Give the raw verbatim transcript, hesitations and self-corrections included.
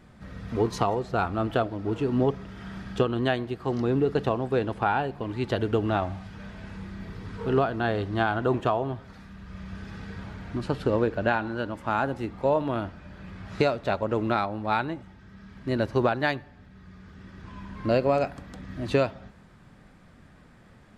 bốn mươi sáu giảm năm trăm còn bốn triệu mốt. Cho nó nhanh chứ không mấy nữa các cháu nó về nó phá thì còn khi trả được đồng nào. Cái loại này nhà nó đông cháu mà, nó sắp sửa về cả đàn nên giờ nó phá thì có mà kẹo chả có đồng nào mà bán ấy, nên là thôi bán nhanh đấy các bác ạ, nghe chưa.